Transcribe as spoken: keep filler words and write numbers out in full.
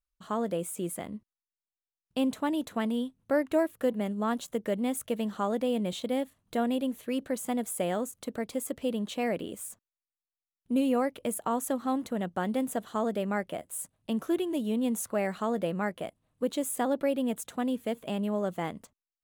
holiday season. In twenty twenty, Bergdorf Goodman launched the Goodness Giving Holiday Initiative, donating three percent of sales to participating charities. New York is also home to an abundance of holiday markets, including the Union Square Holiday Market, which is celebrating its twenty-fifth annual event.